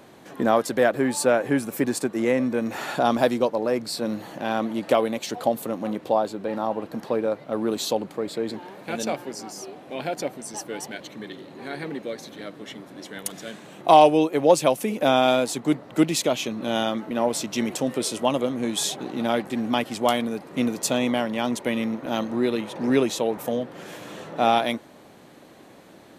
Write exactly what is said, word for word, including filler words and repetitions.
you know, it's about who's uh, who's the fittest at the end, and um, have you got the legs, and um, you go in extra confident when your players have been able to complete a, a really solid pre-season. How then, tough was this? Well, how tough was this first match committee? How, how many blokes did you have pushing for this round one team? Oh well, it was healthy. Uh, it's a good good discussion. Um, you know, obviously Jimmy Toumpas is one of them, who's you know didn't make his way into the into the team. Aaron Young's been in um, really really solid form, uh, and